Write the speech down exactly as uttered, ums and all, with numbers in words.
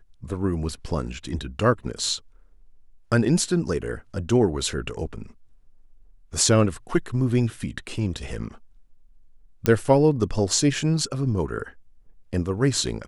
The room was plunged into darkness. An instant later, a door was heard to open. The sound of quick-moving feet came to him. There followed the pulsations of a motor and the racing